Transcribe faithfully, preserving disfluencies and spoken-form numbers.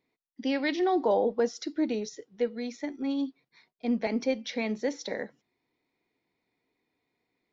The original goal was to produce the recently invented transistor.